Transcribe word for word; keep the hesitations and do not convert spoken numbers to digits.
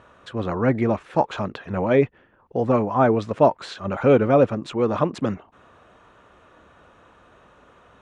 It was a regular fox hunt, in a way, although I was the fox and a herd of elephants were the huntsmen.